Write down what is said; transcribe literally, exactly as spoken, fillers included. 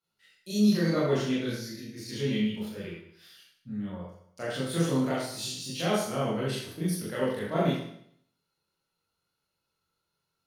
И никогда больше ни одно из этих достижений он не повторил. М, вот. Так что всё, что вам кажется щ сейчас, да, у болельщиков, в принципе, короткая память.